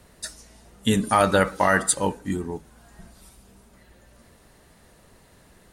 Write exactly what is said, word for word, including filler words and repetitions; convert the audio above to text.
In other parts of Europe.